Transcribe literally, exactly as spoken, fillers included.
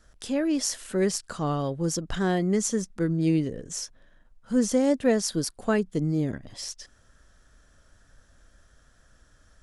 Carrie's first call was upon Missus Bermudez, whose address was quite the nearest.